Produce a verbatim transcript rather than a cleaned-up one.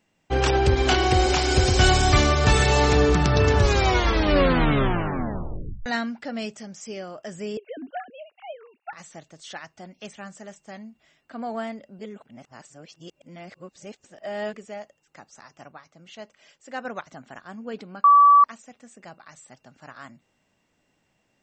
سلام كما يتمسيو زي عسرت تشعتن عسران سلستن كموان باللقنة سوشدي نخبب زفت جزء سكاب ساعة أربعة مشت سكاب أربعة فرعان ويدمك عسرت سكاب عسرت فرعان